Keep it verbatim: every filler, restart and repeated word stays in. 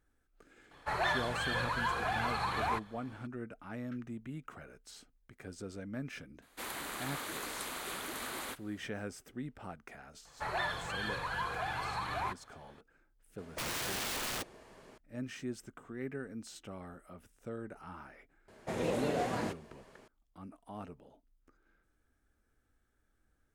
She also happens to have over one hundred I M D B credits because, as I mentioned, actress. Felicia has three podcasts. A solo podcast is called Phyllis, and she is the creator and star of Third Eye, a audiobook on Audible.